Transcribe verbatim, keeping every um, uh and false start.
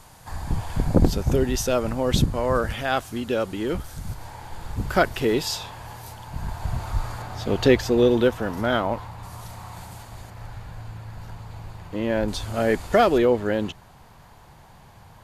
It's a thirty-seven horsepower half V W cut case, so it takes a little different mount, and I probably over-engineered